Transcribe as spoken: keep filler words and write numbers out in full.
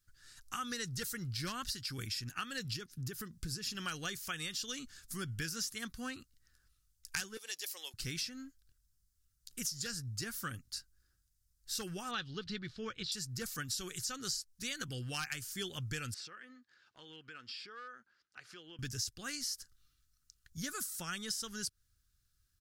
I'm in a different job situation. I'm in a different position in my life financially from a business standpoint. I live in a different location. It's just different. So while I've lived here before, it's just different. So it's understandable why I feel a bit uncertain, a little bit unsure. I feel a little bit displaced. You ever find yourself in this